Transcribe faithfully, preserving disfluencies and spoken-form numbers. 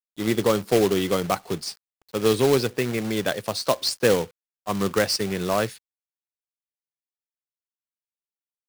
you're either going forward or you're going backwards. So there was always a thing in me that if I stop still, I'm regressing in life.